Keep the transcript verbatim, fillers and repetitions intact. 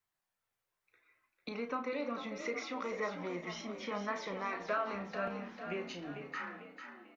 Il est enterré dans une section réservée du cimetière national d'Arlington, Virginie.